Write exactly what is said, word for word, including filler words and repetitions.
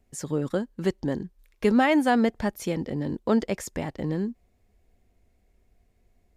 Röhre widmen. Gemeinsam mit PatientInnen und ExpertInnen